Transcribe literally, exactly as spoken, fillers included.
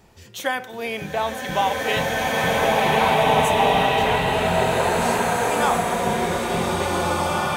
Trampoline, bouncy ball pit. No.